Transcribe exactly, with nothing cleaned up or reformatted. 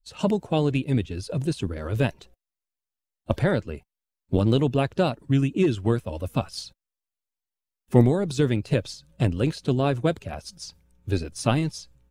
Hubble-quality images of this rare event. Apparently, one little black dot really is worth all the fuss. For more observing tips and links to live webcasts, visit science